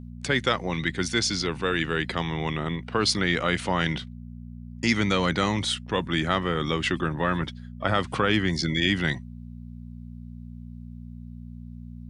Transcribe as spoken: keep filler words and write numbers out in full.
take that one, because this is a very, very common one. And personally, I find, even though I don't probably have a low sugar environment, I have cravings in the evening.